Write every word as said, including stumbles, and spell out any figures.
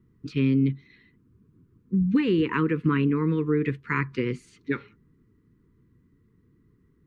way out of my normal route of practice. Yep.